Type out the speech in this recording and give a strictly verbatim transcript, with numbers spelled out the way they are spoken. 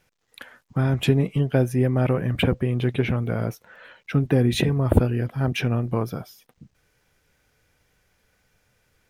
و همچنین این قضیه مرا امشب به اینجا کشانده است چون دریچه موفقیت همچنان باز است.